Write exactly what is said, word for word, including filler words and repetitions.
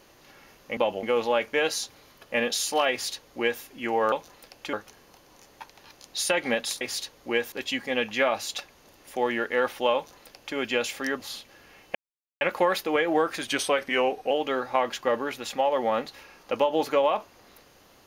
and bubble. It goes like this, and it's sliced with your two segments sliced with that you can adjust for your airflow, to adjust for your. And of course, the way it works is just like the older hog scrubbers, the smaller ones. The bubbles go up,